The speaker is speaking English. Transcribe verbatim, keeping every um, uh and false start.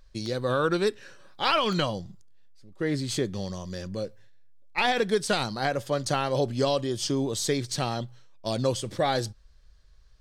You ever heard of it? I don't know. Some crazy shit going on, man. But I had a good time. I had a fun time. I hope y'all did too. A safe time. Uh, no surprise.